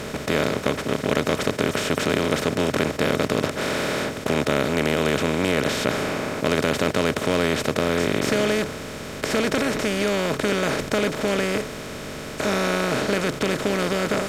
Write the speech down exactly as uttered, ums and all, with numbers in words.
vuoden kaksituhattayksi syksyllä julkaista blueprintia, joka tuota, kun tämä nimi oli jo sun mielessä. Oliko tämä jostain Talib Kweliista tai... Se oli, se oli todennäköisesti joo, kyllä. Talib Kweli äh, levyt tuli kuunneltu aika